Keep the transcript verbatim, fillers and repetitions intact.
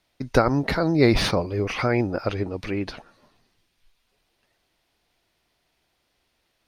Damcaniaethol yw'r rhain ar hyn o bryd.